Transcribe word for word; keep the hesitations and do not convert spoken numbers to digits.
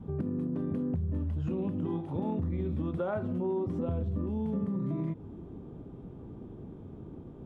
junto com o riso das moças do Rio.